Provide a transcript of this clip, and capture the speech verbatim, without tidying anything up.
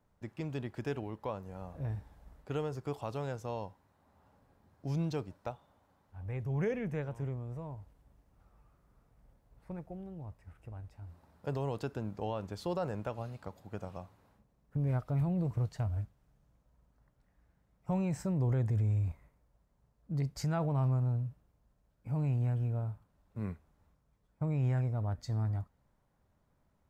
느낌들이 그대로 올 거 아니야. 네. 그러면서 그 과정에서 운 적 있다? 아, 내 노래를 내가 어. 들으면서 손에 꼽는 것 같아요. 그렇게 많지 않아. 너는 어쨌든 너가 이제 쏟아낸다고 하니까 곡에다가. 근데 약간 형도 그렇지 않아요? 형이 쓴 노래들이 이제 지나고 나면은 형의 이야기가 음. 형의 이야기가 맞지만 약